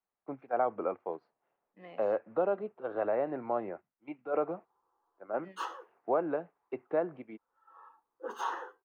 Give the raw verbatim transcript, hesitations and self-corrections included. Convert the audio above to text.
يكون في تلاعب بالألفاظ. ماشي. آه درجة غليان المية مية درجة، تمام، مم. ولا التلج بي